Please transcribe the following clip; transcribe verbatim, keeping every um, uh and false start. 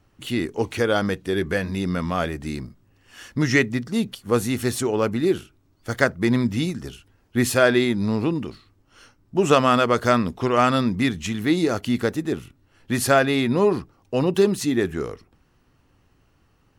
ki o kerametleri benliğime mal edeyim. Mücedditlik vazifesi olabilir, fakat benim değildir. Risale-i Nur'undur. Bu zamana bakan Kur'an'ın bir cilve-i hakikatidir. Risale-i Nur onu temsil ediyor.